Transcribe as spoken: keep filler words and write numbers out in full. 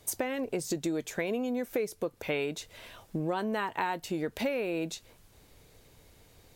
Spend is to do a training in your Facebook page, run that ad to your page,